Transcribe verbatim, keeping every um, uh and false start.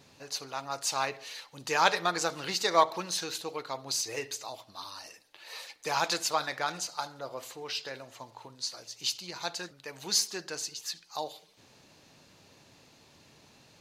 allzu langer Zeit. Und der hat immer gesagt, ein richtiger Kunsthistoriker muss selbst auch malen. Der hatte zwar eine ganz andere Vorstellung von Kunst, als ich die hatte. Der wusste, dass ich auch